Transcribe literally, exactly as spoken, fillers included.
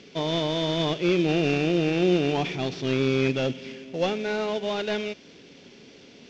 قائم وحصيد وما ظلم